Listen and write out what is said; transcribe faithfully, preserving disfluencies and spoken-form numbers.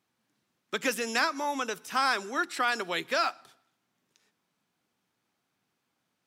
Because in that moment of time, we're trying to wake up.